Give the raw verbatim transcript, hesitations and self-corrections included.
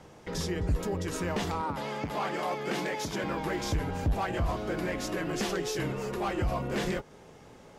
Shit, torches held high. Fire up the next generation. Fire up the next demonstration. Fire up the hip.